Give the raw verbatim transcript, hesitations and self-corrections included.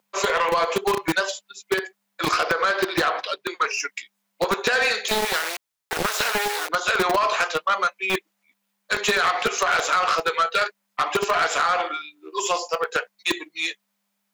يرفع رواتبهم بنفس نسبه الخدمات اللي عم تقدمها الشركه، وبالتالي انت يعني المساله المساله واضحه تماما. انت عم ترفع اسعار خدماتك، عم ترفع اسعار القصص تبعتك مية بالمية.